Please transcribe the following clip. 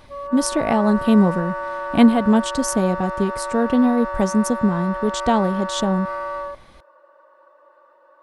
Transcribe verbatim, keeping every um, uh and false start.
Mister Allen came over, and had much to say about the extraordinary presence of mind which Dolly had shown.